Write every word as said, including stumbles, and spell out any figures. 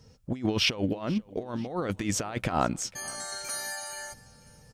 We will show one or more of these icons.